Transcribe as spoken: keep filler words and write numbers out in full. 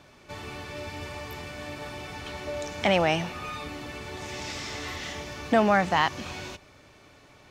Anyway, no more of that.